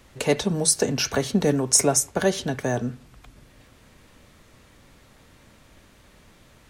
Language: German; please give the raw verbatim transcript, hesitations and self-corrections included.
Die Kette musste entsprechend der Nutzlast berechnet werden.